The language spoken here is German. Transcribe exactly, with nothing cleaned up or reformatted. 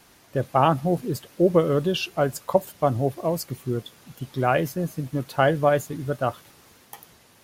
Der Bahnhof ist oberirdisch als Kopfbahnhof ausgeführt, die Gleise sind nur teilweise überdacht.